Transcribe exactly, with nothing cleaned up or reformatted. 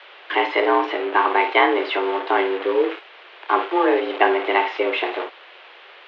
Précédant cette barbacane et surmontant une douve, un pont-levis permettait l'accès au château.